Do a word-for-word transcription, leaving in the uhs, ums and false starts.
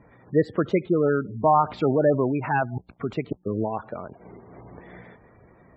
this particular box or whatever we have this particular lock on.